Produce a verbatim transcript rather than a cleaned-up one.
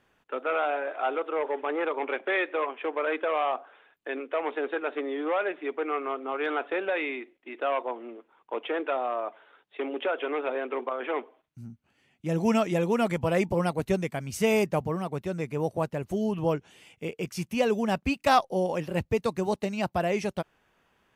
tratar a, al otro compañero con respeto. Yo por ahí estaba, en, estábamos en celdas individuales y después nos no, no abrían la celda y, y estaba con ochenta, cien muchachos, ¿no? Se había entrado un pabellón. Uh-huh. Y alguno, y alguno que por ahí por una cuestión de camiseta o por una cuestión de que vos jugaste al fútbol, eh, ¿existía alguna pica o el respeto que vos tenías para ellos también?